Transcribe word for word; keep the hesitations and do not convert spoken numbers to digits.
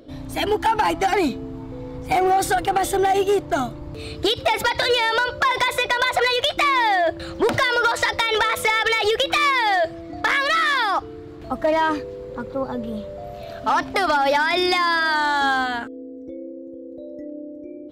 Saya muka baik tak ni? Saya merosokkan bahasa Melayu kita. Kita sepatutnya memperkasakan bahasa Melayu kita, bukan merosakkan bahasa Melayu kita. Faham tak? Okeylah, aku lagi. Oh tu bawa ya Allah.